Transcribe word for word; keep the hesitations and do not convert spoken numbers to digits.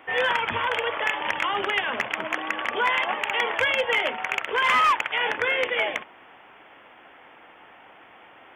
You have a problem with that? I will. Black and breathing. Black and breathing.